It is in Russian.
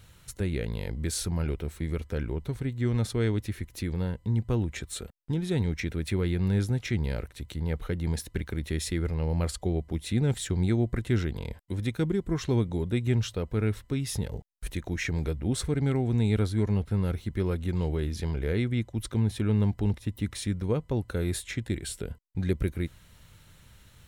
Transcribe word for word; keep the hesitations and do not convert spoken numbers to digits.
Состояние без самолетов и вертолетов регион осваивать эффективно не получится. Нельзя не учитывать и военное значение Арктики, необходимость прикрытия Северного морского пути на всем его протяжении. В декабре прошлого года Генштаб РФ пояснял, в текущем году сформированы и развернуты на архипелаге Новая Земля и в якутском населенном пункте Тикси два полка эс четыреста для прикрытия